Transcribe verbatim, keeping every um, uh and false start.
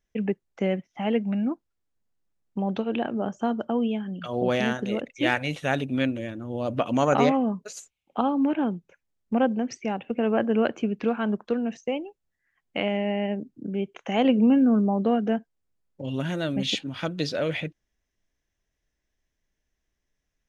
بت... بتتعالج منه. الموضوع لا بقى صعب قوي يعني، هو وفي ناس يعني دلوقتي. يعني ايه تتعالج منه؟ يعني هو بقى مرض يعني اه. بس؟ اه مرض، مرض نفسي على فكرة بقى دلوقتي، بتروح عند دكتور نفساني آه بتتعالج منه الموضوع ده. والله انا مش مش محبذ قوي حته